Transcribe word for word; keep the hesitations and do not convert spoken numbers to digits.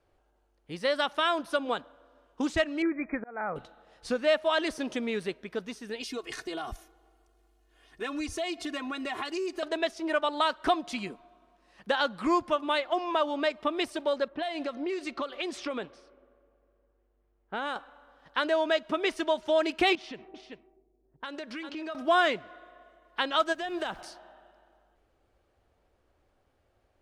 He says, I found someone who said music is allowed. So therefore I listen to music because this is an issue of ikhtilaf. Then we say to them, when the hadith of the Messenger of Allah come to you, that a group of my ummah will make permissible the playing of musical instruments. Huh? And they will make permissible fornication and the drinking of wine and other than that.